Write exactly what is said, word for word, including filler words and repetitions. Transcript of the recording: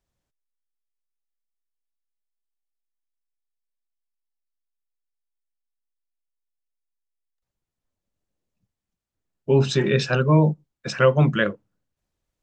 Uf, sí, es algo, es algo complejo.